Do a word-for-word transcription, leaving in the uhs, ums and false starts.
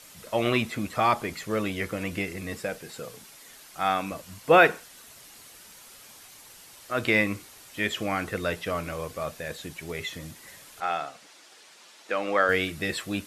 only two topics really you're going to get in this episode. Um, but again, just wanted to let y'all know about that situation. Uh, don't worry, this week